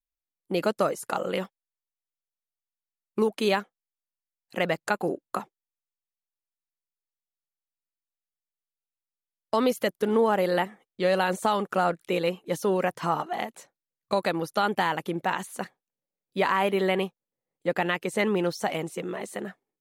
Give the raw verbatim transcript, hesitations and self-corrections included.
Niko Toiskallio. Lukija Rebekka Kuukka. Omistettu nuorille, joilla on SoundCloud-tili ja suuret haaveet. Kokemusta on täälläkin päässä. Ja äidilleni, joka näki sen minussa ensimmäisenä.